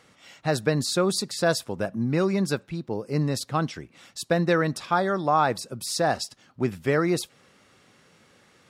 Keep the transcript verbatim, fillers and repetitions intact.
has been so successful that millions of people in this country spend their entire lives obsessed with various